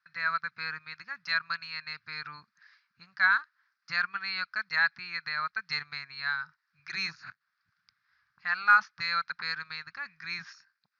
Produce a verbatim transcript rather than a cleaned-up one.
దేవత పేరు మీదుగా జర్మనీ అనే పేరు. ఇంకా జర్మనీ యొక్క జాతీయ దేవత జర్మేనియా. గ్రీస్, హెల్లాస్ దేవత పేరు మీదుగా గ్రీస్